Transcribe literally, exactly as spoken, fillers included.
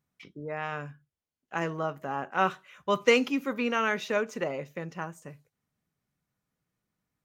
Yeah, I love that. Ugh, well, thank you for being on our show today. Fantastic.